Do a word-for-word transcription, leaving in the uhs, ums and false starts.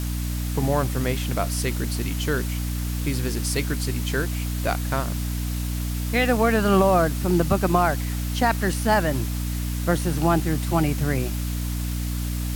For more information about Sacred City Church, please visit sacred city church dot com. Hear the word of the Lord from the book of Mark, chapter seven, verses one through twenty-three.